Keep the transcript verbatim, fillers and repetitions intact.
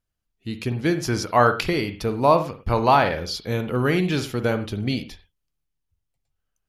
He convinces Arcade to love Pelaias and arranges for them to meet.